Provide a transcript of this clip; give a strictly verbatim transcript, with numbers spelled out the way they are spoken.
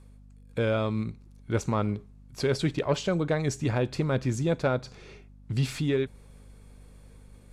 ähm, dass man zuerst durch die Ausstellung gegangen ist, die halt thematisiert hat, wie viel